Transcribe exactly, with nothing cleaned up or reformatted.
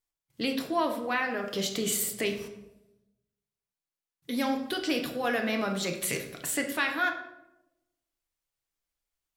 Les trois voies là, que je t'ai citées, ils ont toutes les trois le même objectif. C'est de faire en...